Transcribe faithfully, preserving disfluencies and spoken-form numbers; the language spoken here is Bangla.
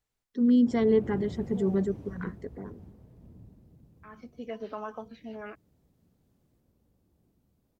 তুমি চাইলে তাদের সাথে যোগাযোগ করে আ- দেখতে পারো। আচ্ছা ঠিক আছে, তোমার কথা শুনে